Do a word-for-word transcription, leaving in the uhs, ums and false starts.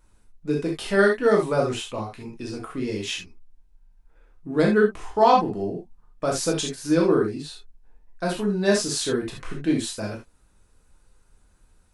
that the character of Leatherstocking is a creation, rendered probable by such auxiliaries as were necessary to produce that